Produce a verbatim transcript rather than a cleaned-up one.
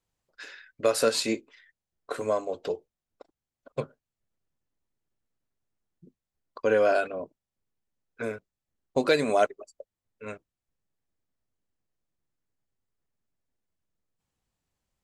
馬刺し、熊本。これは、あの、うん。他にもありますか？うん。